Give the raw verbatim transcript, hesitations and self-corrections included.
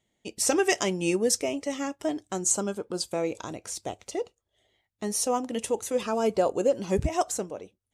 Some of it I knew was going to happen, and some of it was very unexpected. And so I'm going to talk through how I dealt with it and hope it helps somebody.